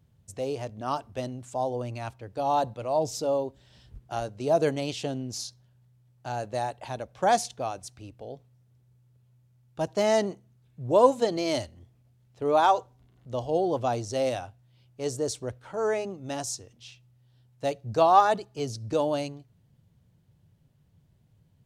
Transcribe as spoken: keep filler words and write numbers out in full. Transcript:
They had not been following after God, but also uh, the other nations uh, that had oppressed God's people. But then woven in throughout the whole of Isaiah is this recurring message that God is going